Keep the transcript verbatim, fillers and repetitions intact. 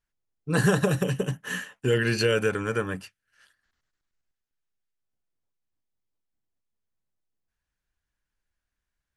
Yok, rica ederim, ne demek.